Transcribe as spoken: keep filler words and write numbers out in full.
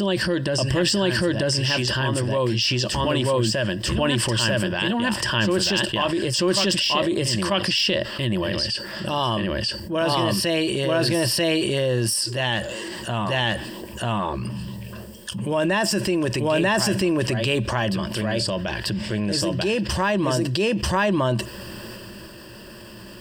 like her doesn't a person like her doesn't have time on the road. She's on the road seven, twenty-four seven. They don't have time for that. So it's just obvious. So it's just obvious. It's a crock of shit. Anyways, anyways, what I was gonna say is what I was gonna say is that that um. Well, and that's the thing with the well, gay and that's pride the thing with the right? Gay Pride Month, to bring right? This all back to bring this is all back. Gay Pride Month. The Gay Pride Month